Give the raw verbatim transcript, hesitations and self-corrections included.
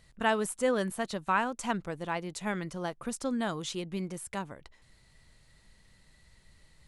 but I was still in such a vile temper that I determined to let Crystal know she had been discovered.